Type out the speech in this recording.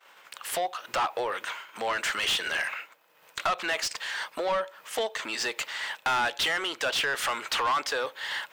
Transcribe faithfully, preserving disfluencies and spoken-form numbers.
folk dot org. More information there. Up next, more folk music. Uh, Jeremy Dutcher from Toronto